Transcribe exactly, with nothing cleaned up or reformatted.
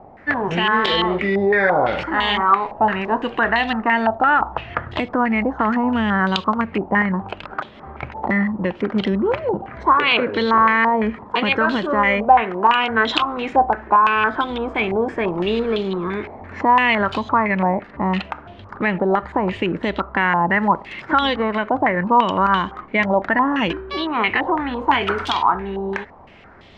ใช่จริงอ่ะใช่แล้วฝั่งนี้ก็คือเปิดได้เหมือนกันแล้วก็ไอตัวเนี้ยที่เขาให้มาเราก็มาติดได้นะอ่ะเดี๋ยวติดให้ดูนี่ใช่ติดเป็นลายอันนี้ก็คือแบ่งได้นะช่องนี้ใส่ปากกาช่องนี้ใส่นู่นใส่นี่อะไรเงี้ยใช่แล้วก็ควายกันไว้อ่ะแบ่งเป็นล็อกใส่สีใส่ปากกาได้หมดช่องเล็กๆเราก็ใส่เป็นพวกแบบว่ายางลบก็ได้นี่ไงก็ช่องนี้ใส่ดินสออันนี้